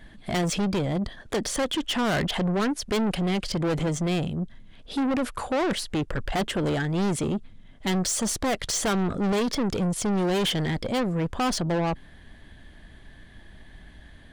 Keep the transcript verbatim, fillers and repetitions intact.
as he did, that such a charge had once been connected with his name, he would of course be perpetually uneasy, and suspect some latent insinuation at every possible opportunity.